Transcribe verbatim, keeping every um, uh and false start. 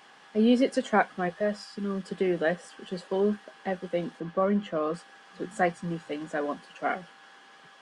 I use it to track my personal to-do list, which is full of everything from boring chores to exciting new things I want to try.